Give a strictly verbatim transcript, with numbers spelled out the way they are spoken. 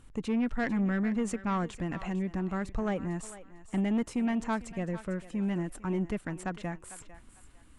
The junior partner murmured his acknowledgement of Henry Dunbar's politeness, and then the two men talked together for a few minutes on indifferent subjects.